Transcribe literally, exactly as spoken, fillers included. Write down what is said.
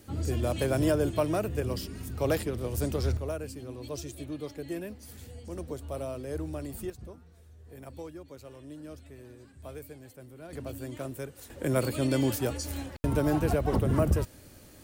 La pedanía del Palmar, de los colegios, de los centros escolares y de los dos institutos que tienen, bueno, pues para leer un manifiesto en apoyo pues a los niños que padecen esta enfermedad, que padecen cáncer en la región de Murcia. Recientemente se ha puesto en marcha